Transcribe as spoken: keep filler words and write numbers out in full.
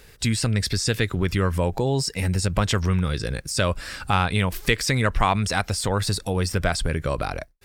do something specific with your vocals and there's a bunch of room noise in it. So, uh, you know, fixing your problems at the source is always the best way to go about it.